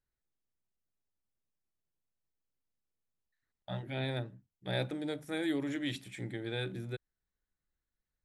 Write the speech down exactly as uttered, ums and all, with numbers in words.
Kanka aynen. Hayatın bir noktasında yorucu bir işti çünkü. Bir de bizde